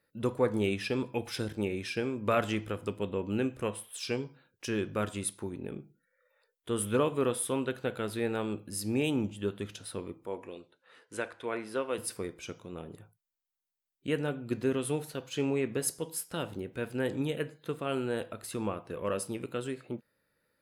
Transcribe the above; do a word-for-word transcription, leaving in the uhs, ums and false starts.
dokładniejszym, obszerniejszym, bardziej prawdopodobnym, prostszym czy bardziej spójnym, to zdrowy rozsądek nakazuje nam zmienić dotychczasowy pogląd, zaktualizować swoje przekonania. Jednak gdy rozmówca przyjmuje bezpodstawnie pewne nieedytowalne aksjomaty oraz nie wykazuje chęci